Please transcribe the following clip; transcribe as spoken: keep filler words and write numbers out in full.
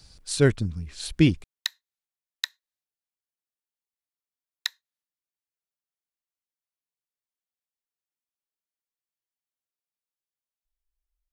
Certainly, speak.